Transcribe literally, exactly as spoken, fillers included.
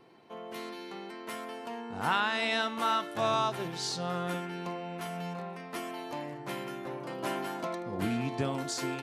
I am my Father's son. We don't see